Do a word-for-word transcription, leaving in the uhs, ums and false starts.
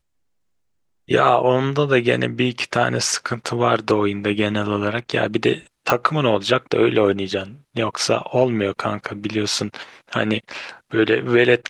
Ya onda da gene bir iki tane sıkıntı vardı oyunda genel olarak. Ya bir de takımın olacak da öyle oynayacaksın. Yoksa olmuyor kanka, biliyorsun. Hani böyle velet